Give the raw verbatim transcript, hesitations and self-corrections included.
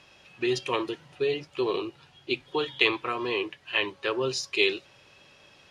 Based on the twelve-tone equal temperament and double scale.